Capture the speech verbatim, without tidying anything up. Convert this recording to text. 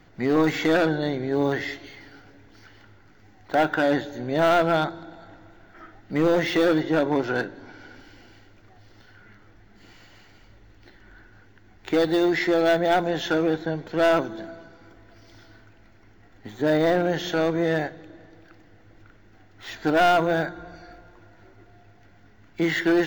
miłosiernej miłości. Taka jest miara miłosierdzia Bożego. Kiedy uświadamiamy sobie tę prawdę, zdajemy sobie sprawę, iż Chrystus